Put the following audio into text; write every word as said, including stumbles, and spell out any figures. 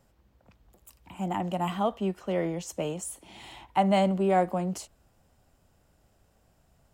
And I'm going to help you clear your space. And then we are going to